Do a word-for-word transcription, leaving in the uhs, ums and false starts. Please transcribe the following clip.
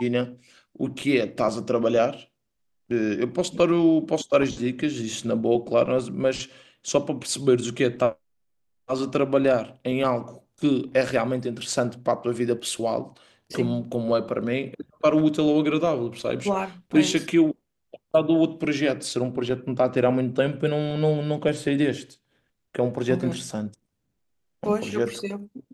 Imagina o que é, estás a trabalhar. eh, Eu posso dar, o, posso dar as dicas, isso na boa, claro, mas, mas só para perceberes o que é, estás a trabalhar em algo que é realmente interessante para a tua vida pessoal, Sim, como, como é para mim, é para o útil ao agradável, percebes? claro, Por é isso é isso. que eu, lá do outro projeto, ser um projeto que me está a tirar muito tempo, eu não, não, não quero sair deste, que é um projeto Ok. interessante. É um Pois, eu projeto percebo.